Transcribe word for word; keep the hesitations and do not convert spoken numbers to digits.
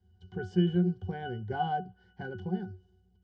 precision planning. God had a plan.